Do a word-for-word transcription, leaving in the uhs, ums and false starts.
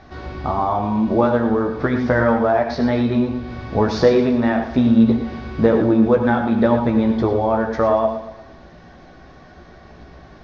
Um, whether we're pre-farrow vaccinating, we're saving that feed that we would not be dumping into a water trough